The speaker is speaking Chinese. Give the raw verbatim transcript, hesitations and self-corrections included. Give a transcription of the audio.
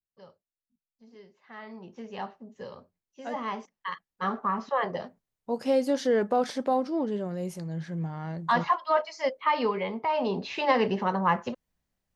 的，就是餐你自己要负责，其实还是蛮蛮划算的。OK，就是包吃包住这种类型的是吗？啊，就差不多就是他有人带你去那个地方的话，基本。